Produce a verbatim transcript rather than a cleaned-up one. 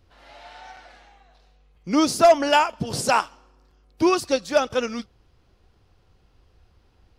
Nous sommes là pour ça. Tout ce que Dieu est en train de nous